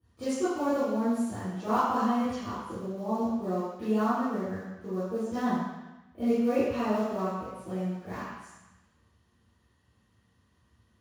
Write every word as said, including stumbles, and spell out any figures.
Just before the warm sun dropped behind the tops of the walled world beyond the river, the work was done, and a great pile of rockets lay on the grass.